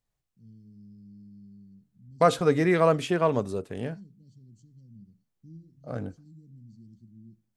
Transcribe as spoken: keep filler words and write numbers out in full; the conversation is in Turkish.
Başka da geriye kalan bir şey kalmadı zaten ya. Aynen.